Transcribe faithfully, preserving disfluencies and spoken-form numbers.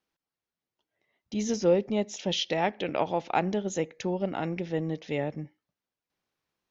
Diese sollten jetzt verstärkt und auch auf andere Sektoren angewendet werden.